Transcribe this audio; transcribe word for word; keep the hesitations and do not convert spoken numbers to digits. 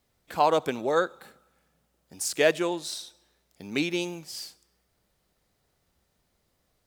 caught up in work and schedules and meetings.